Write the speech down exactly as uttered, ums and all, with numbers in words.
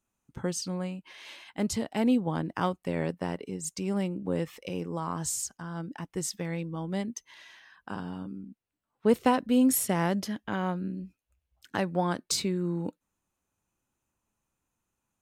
personally. And to anyone out there that is dealing with a loss um, at this very moment. Um, with that being said, um, I want to